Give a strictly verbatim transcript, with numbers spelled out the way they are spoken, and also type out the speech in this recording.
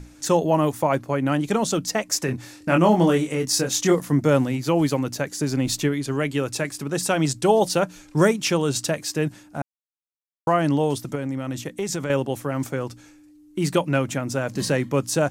Talk one oh five point nine. You can also text in. Now, normally it's uh, Stuart from Burnley. He's always on the text, isn't he, Stuart? He's a regular texter. But this time his daughter, Rachel, has texted in. Uh, Brian Laws, the Burnley manager, is available for Anfield. He's got no chance, I have to say. But uh,